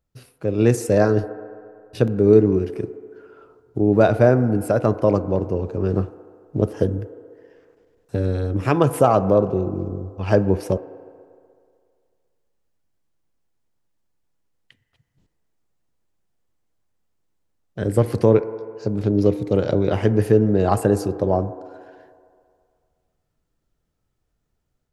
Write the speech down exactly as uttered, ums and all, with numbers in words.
كان لسه يعني شاب ورور كده، وبقى فاهم من ساعتها انطلق برضه هو كمان. ما تحب. آه، محمد سعد برضه بحبه بصراحة. آه، ظرف طارق. بحب فيلم ظرف طارق قوي. احب فيلم عسل اسود طبعا.